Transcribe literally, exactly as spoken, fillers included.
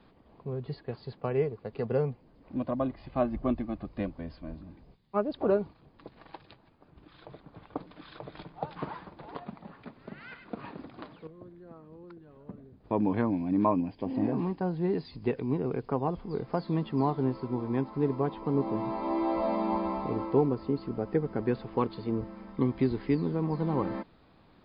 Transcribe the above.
Como eu disse, que esses parelhos, vai quebrando. Um trabalho que se faz de quanto em quanto tempo é esse mesmo? Uma vez por ano. Olha, olha, olha. Pode morrer um animal numa situação é, dessa? Muitas vezes. O cavalo facilmente morre nesses movimentos quando ele bate com a nuca. Ele tomba assim, se ele bater com a cabeça forte assim num piso firme, ele vai morrer na hora.